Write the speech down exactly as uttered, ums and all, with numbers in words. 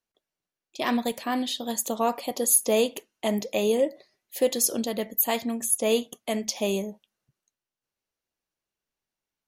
Die amerikanische Restaurantkette Steak and Ale führt es unter der Bezeichnung Steak and Tail.